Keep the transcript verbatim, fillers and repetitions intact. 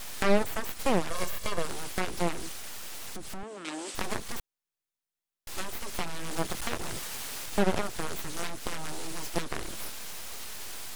I also still was studying right then. Before long, I got to as the general of the department, for the influence of my family and his brothers.